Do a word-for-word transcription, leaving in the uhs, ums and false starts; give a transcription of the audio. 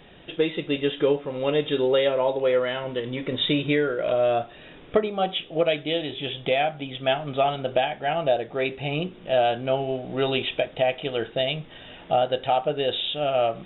Basically just go from one edge of the layout all the way around, and you can see here uh, pretty much what I did is just dab these mountains on in the background out of gray paint. Uh, no really spectacular thing. Uh, the top of this uh,